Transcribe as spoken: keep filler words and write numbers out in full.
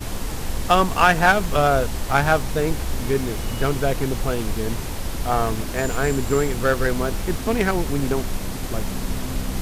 Um, I have, uh, I have, thank goodness, jumped back into playing again, um, and I am enjoying it very, very much. It's funny how when you don't, like,